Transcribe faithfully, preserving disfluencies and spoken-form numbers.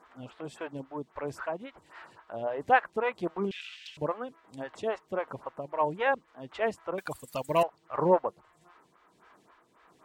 что сегодня будет происходить. Итак, треки были выбраны. Часть треков отобрал я, часть треков отобрал робот.